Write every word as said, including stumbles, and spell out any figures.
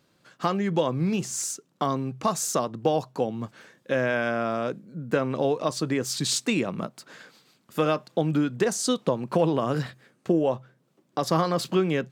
Han är ju bara missanpassad bakom eh, den, alltså det systemet. För att om du dessutom kollar på, alltså han har sprungit